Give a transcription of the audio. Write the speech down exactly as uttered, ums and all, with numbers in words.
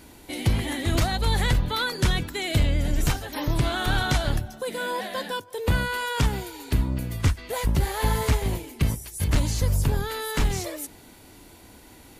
Have you ever had fun like this? Whoa. We gon' fuck up the night. Black lights, spaceships fly.